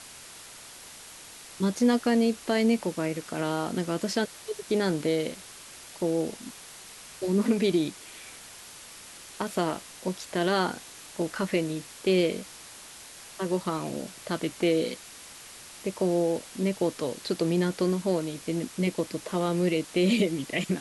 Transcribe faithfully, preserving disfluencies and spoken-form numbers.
街中にいっぱい猫がいるから、なんか私は猫好きなんで、こう、こうのんびり朝起きたら、こうカフェに行って、朝ごはんを食べて、で、こう、猫と、ちょっと港の方に行って、ね猫と戯れて、みたいな。